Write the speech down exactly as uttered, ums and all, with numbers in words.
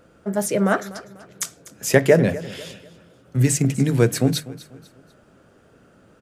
Und was ihr macht? Sehr gerne. Wir sind Innovations-